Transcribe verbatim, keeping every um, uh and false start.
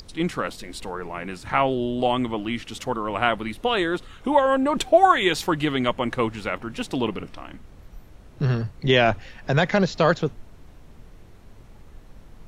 interesting storyline is how long of a leash does Tortorella have with these players who are notorious for giving up on coaches after just a little bit of time. Mm-hmm. Yeah, and that kind of starts with